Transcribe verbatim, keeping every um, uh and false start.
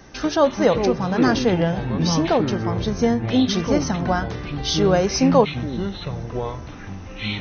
出售自有住房的纳税人与新购住房之间应直接相关，视为新购。